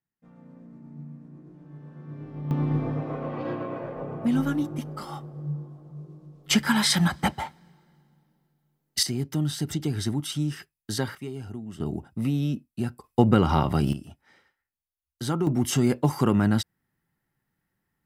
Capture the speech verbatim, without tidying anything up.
Milovaný Tyko, čekala jsem na tebe. Sieton se při těch zvucích zachvěje hrůzou, ví, jak obelhávají. Za dobu, co je ochromena,